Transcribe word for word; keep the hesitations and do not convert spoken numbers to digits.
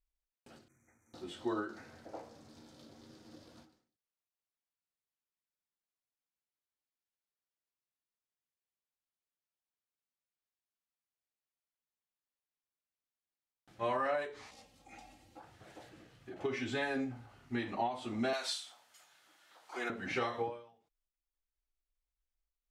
the squirt. All right, it pushes in, made an awesome mess. Clean up your shock oil.